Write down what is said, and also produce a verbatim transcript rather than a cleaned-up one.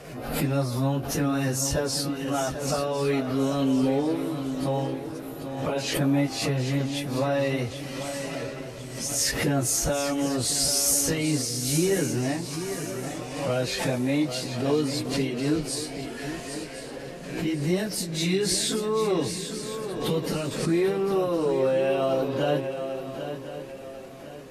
que nós vamos ter um recesso do Natal e do Ano Novo, então praticamente a gente vai descansar uns seis dias, né? Praticamente doze períodos. E dentro disso, estou tranquilo, é, dá